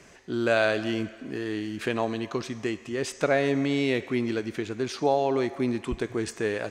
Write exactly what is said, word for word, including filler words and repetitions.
la, gli, eh, i fenomeni cosiddetti estremi e quindi la difesa del suolo e quindi tutte queste